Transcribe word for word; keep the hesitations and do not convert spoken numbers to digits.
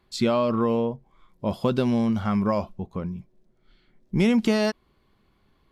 بسیار رو با خودمون همراه بکنیم. میریم که